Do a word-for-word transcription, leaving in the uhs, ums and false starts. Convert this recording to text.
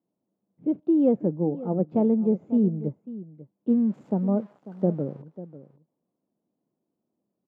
Fifty years ago, our challenges seemed insurmountable.